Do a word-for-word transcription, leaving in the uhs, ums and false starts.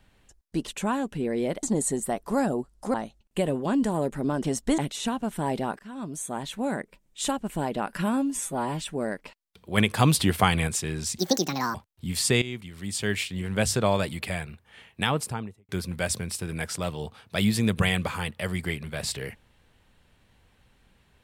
Beach trial period. Businesses that grow, grow. Get a one dollar per month at shopify.com slash work. Shopify.com slash work. When it comes to your finances, you think you've done it all. You've saved, you've researched, and you've invested all that you can. Now it's time to take those investments to the next level by using the brand behind every great investor.